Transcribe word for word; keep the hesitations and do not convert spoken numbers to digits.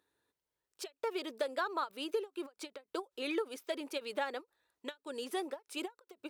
చట్టవిరుద్ధంగా మా వీధిలోకి వచ్చేటట్టు ఇళ్ళు విస్తరించే విధానం నాకు నిజంగా చిరాకు తెప్పిస్తుంది.